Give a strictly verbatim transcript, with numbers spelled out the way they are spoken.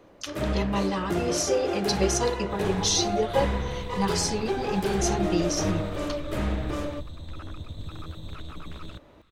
Der Malawisee entwässert über den Shire nach Süden in den Sambesi.